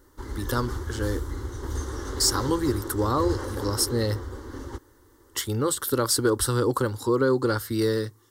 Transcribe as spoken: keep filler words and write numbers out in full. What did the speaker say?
pýtam, že saunový rituál je vlastne činnosť, ktorá v sebe obsahuje okrem choreografie